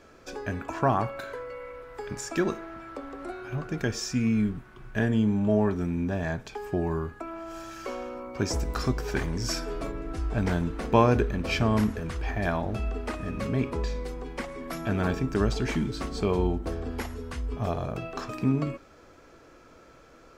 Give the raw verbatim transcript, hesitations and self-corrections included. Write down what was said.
and crock and skillet. I don't think I see any more than that for place to cook things. And then bud and chum and pal and mate. And then I think the rest are shoes. So uh, cooking,